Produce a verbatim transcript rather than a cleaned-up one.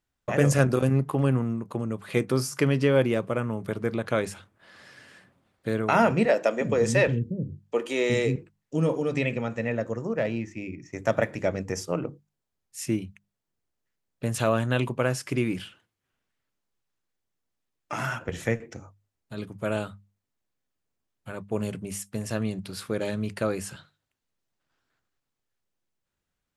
Claro. pensando en como en un, como en objetos que me llevaría para no perder la cabeza. Ah, Pero mira, también bueno, puede también puede ser, ser. porque Porque uno, uno tiene que mantener la cordura ahí si, si está prácticamente solo. sí, pensaba en algo para escribir, Ah, perfecto. algo para, para poner mis pensamientos fuera de mi cabeza.